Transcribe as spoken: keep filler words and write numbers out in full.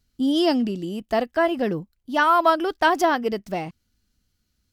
ಈ ಅಂಗ್ಡಿಲಿ ತರ್ಕಾರಿಗಳು ಯಾವಾಗ್ಲೂ ತಾಜಾ ಆಗಿರತ್ವೆ.